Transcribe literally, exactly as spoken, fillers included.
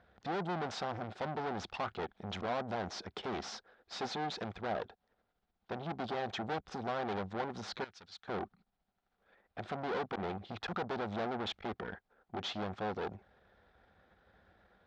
The old woman saw him fumble in his pocket and draw thence a case, scissors, and thread. Then he began to rip the lining of one of the skirts of his coat, and from the opening he took a bit of yellowish paper, which he unfolded.